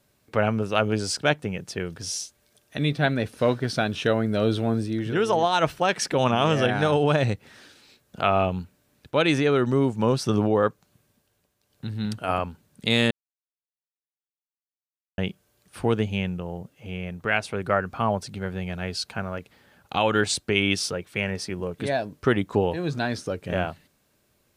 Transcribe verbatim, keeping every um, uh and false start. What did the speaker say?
But I was I was expecting it to, because anytime they focus on showing those ones, usually there was a lot of flex going on. Yeah. I was like, no way. Um, but he's able to remove most of the warp. Mm-hmm. Um, and for the handle and brass for the guard and pommel to give everything a nice kind of like outer space, like fantasy look. It's yeah, pretty cool. It was nice looking. Yeah.